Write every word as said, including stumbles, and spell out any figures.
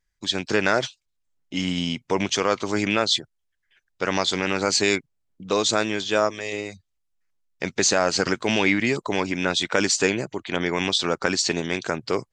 puse a entrenar y por mucho rato fue gimnasio, pero más o menos hace dos años ya me empecé a hacerle como híbrido, como gimnasio y calistenia, porque un amigo me mostró la calistenia y me encantó.